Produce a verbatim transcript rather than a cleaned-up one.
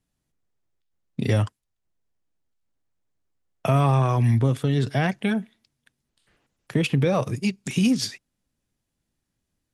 Yeah. Um, but for his actor, Christian Bale, he, he's